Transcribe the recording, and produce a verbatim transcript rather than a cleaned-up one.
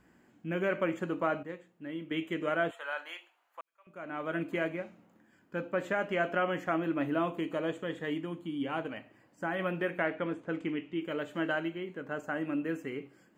नगर परिषद उपाध्यक्ष नईम बेग के द्वारा शिलालेख फलकम का अनावरण किया गया। तत्पश्चात यात्रा में शामिल महिलाओं के कलश में शहीदों की याद में साईं मंदिर कार्यक्रम स्थल की मिट्टी कलश में डाली गई तथा साईं मंदिर से